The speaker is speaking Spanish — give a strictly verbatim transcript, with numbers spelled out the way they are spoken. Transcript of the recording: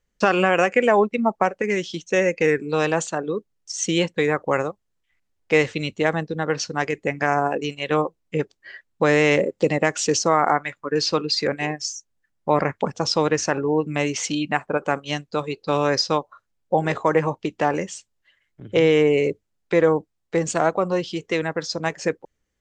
O sea, la verdad que la última parte que dijiste de que lo de la salud, sí estoy de acuerdo, que definitivamente una persona que tenga dinero eh, puede tener acceso a, a mejores soluciones o respuestas sobre salud, medicinas, tratamientos y todo eso, o mejores hospitales. Ujú. Eh, pero pensaba cuando dijiste una persona que se